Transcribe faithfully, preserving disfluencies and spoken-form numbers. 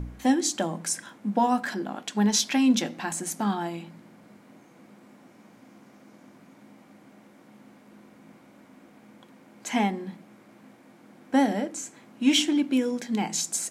Those dogs bark a lot when a stranger passes by. ten. Birds usually build nests